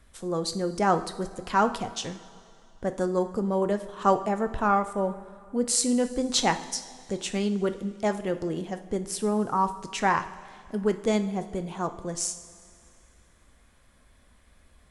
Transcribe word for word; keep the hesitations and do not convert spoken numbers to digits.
flows no doubt with the cowcatcher, but the locomotive, however powerful, would soon have been checked. The train would inevitably have been thrown off the track and would then have been helpless.